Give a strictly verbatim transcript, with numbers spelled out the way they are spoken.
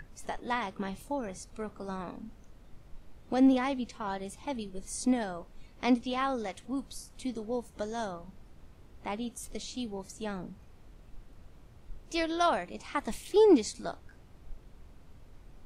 that lag my forest brook along. When the ivy tod is heavy with snow, and the owlet whoops to the wolf below, that eats the she-wolf's young. Dear Lord, it hath a fiendish look!